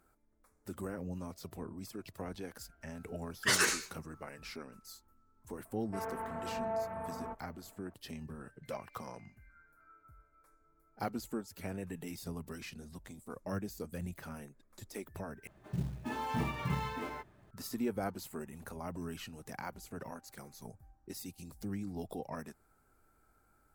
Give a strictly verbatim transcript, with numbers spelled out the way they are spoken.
The grant will not support research projects and or services covered by insurance. For a full list of conditions, visit abbotsford chamber dot com. Abbotsford's Canada Day celebration is looking for artists of any kind to take part in. The City of Abbotsford, in collaboration with the Abbotsford Arts Council, is seeking three local artists